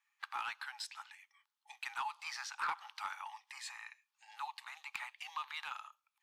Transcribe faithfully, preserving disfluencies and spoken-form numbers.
wahre Künstlerleben. Und genau dieses Abenteuer und diese Notwendigkeit, immer wieder